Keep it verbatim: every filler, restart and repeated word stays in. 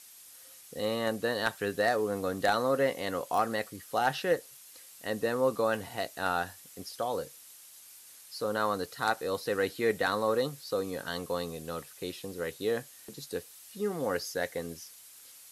And then after that, we're going to go and download it, and it'll automatically flash it, and then we'll go and uh, install it. So now on the top, it'll say right here, downloading, so your ongoing notifications right here. Just a few more seconds,